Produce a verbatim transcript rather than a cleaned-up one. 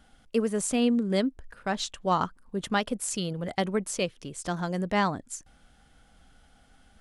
It was the same limp, crushed walk which Mike had seen when Edward's safety still hung in the balance.